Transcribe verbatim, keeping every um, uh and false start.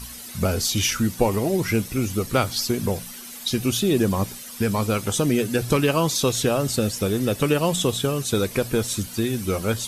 ben, si je suis pas gros, j'ai plus de place, tu sais. Bon, c'est aussi élémentaire, élémentaire que ça, mais la tolérance sociale s'est installée. La tolérance sociale, c'est la capacité de respecter